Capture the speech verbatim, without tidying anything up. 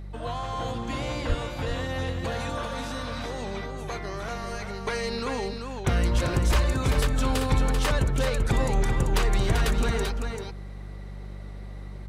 Won't be a bit, but you always in the mood. Fuck around like I'm brand new. I ain't tryna tell you what to do, try to play cool. Baby, I ain't playing.